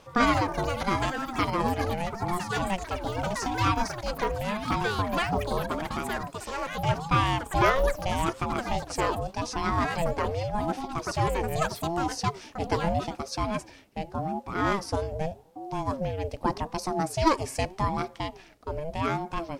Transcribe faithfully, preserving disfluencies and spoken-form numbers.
Estas bonificaciones que comentaba son de, de dos mil veinticuatro pesos masivos, excepto las que comenté antes